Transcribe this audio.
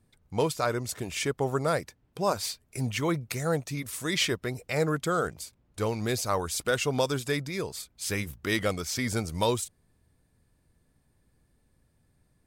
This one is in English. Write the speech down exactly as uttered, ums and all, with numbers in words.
Most items can ship overnight. Plus, enjoy guaranteed free shipping and returns. Don't miss our special Mother's Day deals. Save big on the season's most